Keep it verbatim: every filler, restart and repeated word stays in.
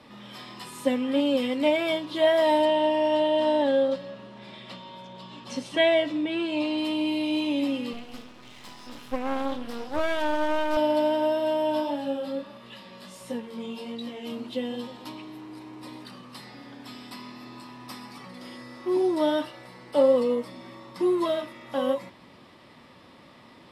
Send me an angel to save me from the world. Send me an angel. Ooh, oh, ooh, oh.